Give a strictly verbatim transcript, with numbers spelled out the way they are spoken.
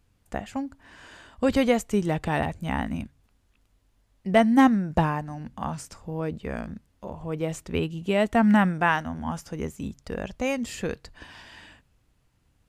társunk, úgyhogy ezt így le kellett nyelni. De nem bánom azt, hogy, hogy ezt végigéltem, nem bánom azt, hogy ez így történt, sőt,